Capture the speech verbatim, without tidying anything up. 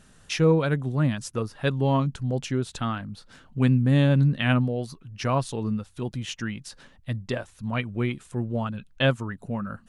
show at a glance those headlong, tumultuous times when men and animals jostled in the filthy streets, and death might wait for one at every corner.